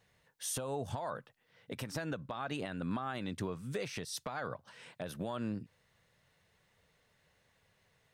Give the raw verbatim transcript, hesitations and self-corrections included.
so hard. It can send the body and the mind into a vicious spiral as one